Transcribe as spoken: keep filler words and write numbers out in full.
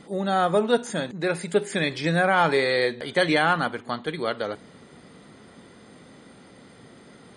Una valutazione della situazione generale italiana per quanto riguarda la